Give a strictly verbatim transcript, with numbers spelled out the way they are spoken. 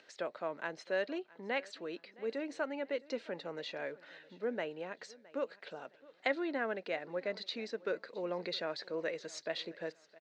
dot com. And thirdly, next week we're doing something a bit different on the show, Romaniac's Book Club. Every now and again we're going to choose a book or longish article that is especially personal